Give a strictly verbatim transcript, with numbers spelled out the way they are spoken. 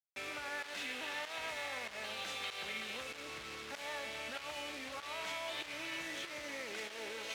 We wouldn't have known you all these years.